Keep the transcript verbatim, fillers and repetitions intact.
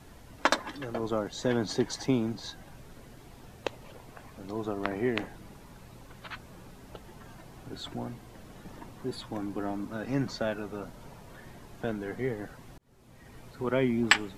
And those are seven sixteenths. And those are right here. This one, this one, but on the inside of the fender here. So what I use was